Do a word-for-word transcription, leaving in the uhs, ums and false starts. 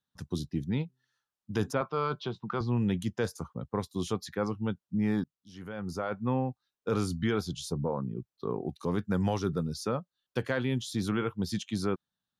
позитивни. Децата, честно казано, не ги тествахме. Просто защото си казахме, ние живеем заедно, разбира се, че са болни от, от COVID, не може да не са. Така или иначе се изолирахме всички за